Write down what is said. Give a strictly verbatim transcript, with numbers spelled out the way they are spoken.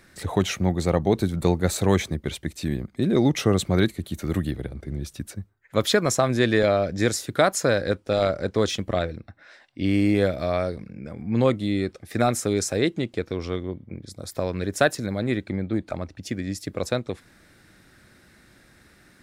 если хочешь много заработать в долгосрочной перспективе? Или лучше рассмотреть какие-то другие варианты инвестиций? Вообще, на самом деле, диверсификация это, — это очень правильно. И а, многие там, финансовые советники, это уже, не знаю, стало нарицательным, они рекомендуют там, от пяти до десяти процентов